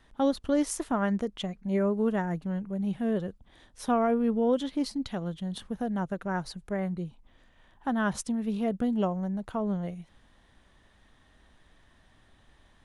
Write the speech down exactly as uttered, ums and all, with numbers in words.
I was pleased to find that Jack knew a good argument when he heard it, so I rewarded his intelligence with another glass of brandy, and asked him if he had been long in the colony.